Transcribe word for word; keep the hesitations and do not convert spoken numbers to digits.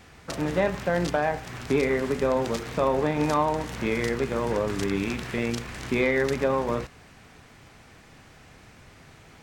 The dance turned back, here we go a sowing, oh, here we go a reaping, here we go a